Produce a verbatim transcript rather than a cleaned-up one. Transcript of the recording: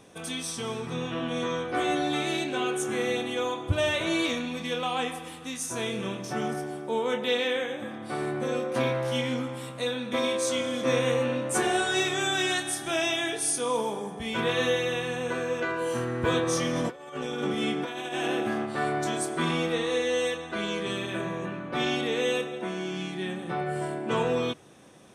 To show them you're really not scared, you're playing with your life. This ain't no truth or dare. They'll kick you and beat you, then tell you it's fair. So beat it, but you wanna be bad. Just beat it, beat it, beat it, beat it. No.